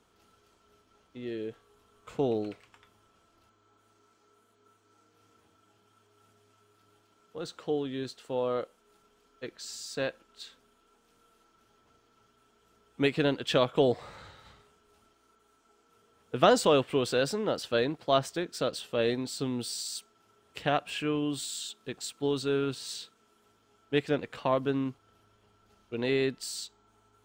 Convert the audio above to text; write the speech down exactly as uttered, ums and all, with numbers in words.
Yeah. Cool. What is coal used for except making into charcoal? Advanced oil processing, that's fine. Plastics, that's fine. Some capsules, explosives, making into carbon, grenades.